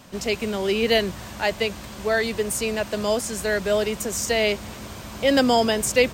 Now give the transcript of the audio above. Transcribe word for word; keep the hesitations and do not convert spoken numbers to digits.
and taking the lead. And I think where you've been seeing that the most is their ability to stay in the moment, stay